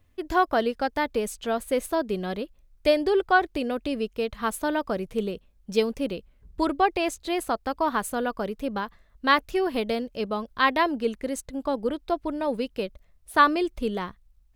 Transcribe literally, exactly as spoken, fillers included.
ସିଦ୍ଧ କଲିକତା ଟେଷ୍ଟର ଶେଷ ଦିନରେ ତେନ୍ଦୁଲକର ତିନୋଟି ୱିକେଟ୍ ହାସଲ କରିଥିଲେ, ଯେଉଁଥିରେ ପୂର୍ବ ଟେଷ୍ଟରେ ଶତକ ହାସଲ କରିଥିବା ମାଥ୍ୟୁ ହେଡେନ ଏବଂ ଆଡାମ ଗିଲକ୍ରିଷ୍ଟଙ୍କ ଗୁରୁତ୍ୱପୂର୍ଣ୍ଣ ୱିକେଟ୍ ସାମିଲ ଥିଲା ।